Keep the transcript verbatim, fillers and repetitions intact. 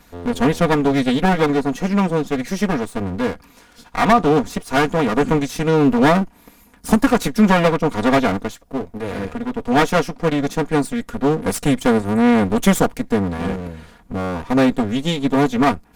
전희철 감독이 이제 일월 경기에서는 최준영 선수에게 휴식을 줬었는데 아마도 십사 일 동안 여덟 경기 치르는 동안 선택과 집중 전략을 좀 가져가지 않을까 싶고 네. 네, 그리고 또 동아시아 슈퍼리그 챔피언스 리그도 에스케이 입장에서는 놓칠 수 없기 때문에 음. 뭐 하나의 또 위기이기도 하지만